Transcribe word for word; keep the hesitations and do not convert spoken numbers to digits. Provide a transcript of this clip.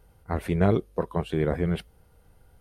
Al final, por consideraciones